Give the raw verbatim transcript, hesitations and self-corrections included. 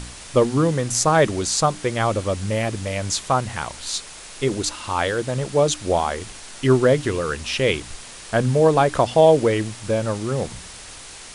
The room inside was something out of a madman's funhouse. It was higher than it was wide, irregular in shape, and more like a hallway than a room.